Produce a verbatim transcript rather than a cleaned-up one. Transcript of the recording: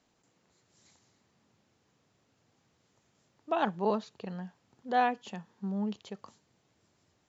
барбоскины дача мультик